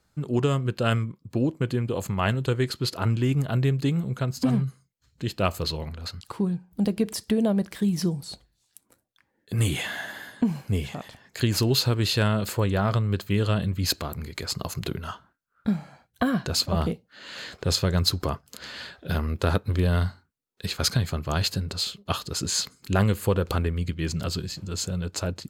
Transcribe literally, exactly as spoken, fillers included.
oder mit deinem Boot, mit dem du auf dem Main unterwegs bist, anlegen an dem Ding und kannst dann mhm. dich da versorgen lassen. Cool. Und da gibt es Döner mit Grisauce? Nee, nee. Schade. Grisauce habe ich ja vor Jahren mit Vera in Wiesbaden gegessen auf dem Döner. Ah, das war, okay. Das war ganz super. Ähm, da hatten wir, ich weiß gar nicht, wann war ich denn? Das, ach, das ist lange vor der Pandemie gewesen. Also ich, das ist ja eine Zeit,